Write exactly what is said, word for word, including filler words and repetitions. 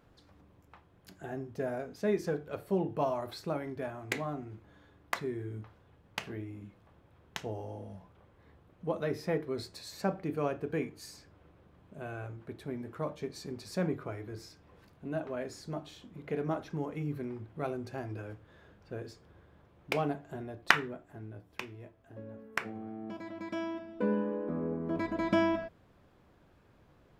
And uh, say it's a, a full bar of slowing down. One, two, three, four. What they said was to subdivide the beats um, between the crotchets into semiquavers, and that way it's much you get a much more even rallentando. So it's one and a two and a three and a four.